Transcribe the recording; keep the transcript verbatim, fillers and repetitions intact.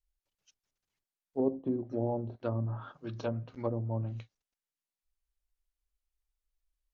What do you want done with them tomorrow morning?